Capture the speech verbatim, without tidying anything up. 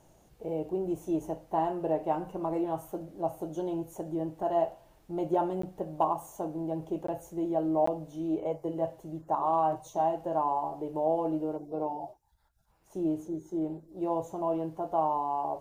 E quindi sì, settembre, che anche magari una sta- la stagione inizia a diventare mediamente bassa, quindi anche i prezzi degli alloggi e delle attività, eccetera, dei voli dovrebbero... Sì, sì, sì, io sono orientata